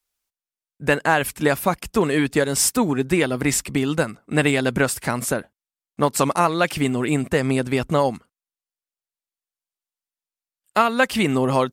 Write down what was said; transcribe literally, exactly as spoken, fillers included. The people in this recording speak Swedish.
Den ärftliga faktorn utgör en stor del av riskbilden när det gäller bröstcancer, något som alla kvinnor inte är medvetna om. Alla kvinnor har